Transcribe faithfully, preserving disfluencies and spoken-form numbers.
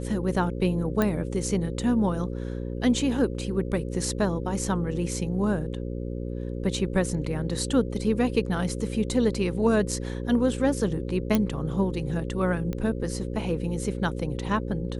her without being aware of this inner turmoil, and she hoped he would break the spell by some releasing word. But she presently understood that he recognized the futility of words and was resolutely bent on holding her to her own purpose of behaving as if nothing had happened.